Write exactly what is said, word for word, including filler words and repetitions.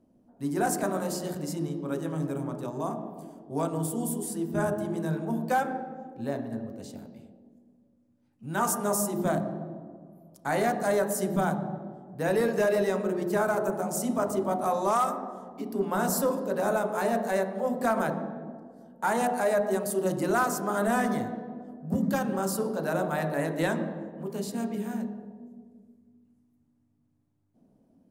Dijelaskan oleh Syekh di sini, para jemaah yang dirahmati Allah, wa nususus sifati minal muhkam la minal mutasyabih. Nas-nas sifat, ayat-ayat sifat, dalil-dalil yang berbicara tentang sifat-sifat Allah itu masuk ke dalam ayat-ayat muhkamat, ayat-ayat yang sudah jelas maknanya, bukan masuk ke dalam ayat-ayat yang mutasyabihat.